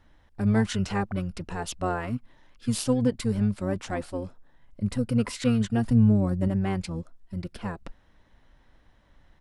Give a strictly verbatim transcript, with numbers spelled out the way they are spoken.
A merchant happening to pass by, he sold it to him for a trifle, and took in exchange nothing more than a mantle and a cap.